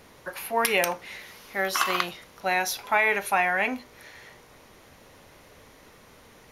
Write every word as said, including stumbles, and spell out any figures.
for you. Here's the glass prior to firing.